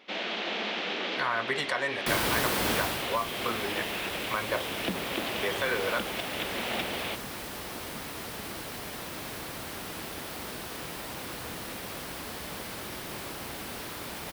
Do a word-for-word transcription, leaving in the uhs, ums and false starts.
อ่าวิธีการเล่นเนี่ยจะคล้ายกับปืนจับหรือว่าปืนเนี่ยมันจะเลเซอร์แล้ว